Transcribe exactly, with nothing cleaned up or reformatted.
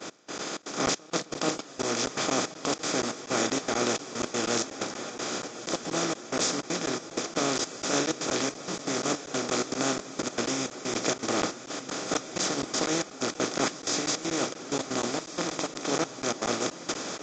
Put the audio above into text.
عشرات القتلى والجرحى قذف القاعدين على حدود غزة. استقبال المسؤولين الإطار الثالث اليوم في مبنى البرلمان الفدرالي في كامبرا. الرئيس المصري عبد الفتاح السيسي يقول أن مصر قد ترجع على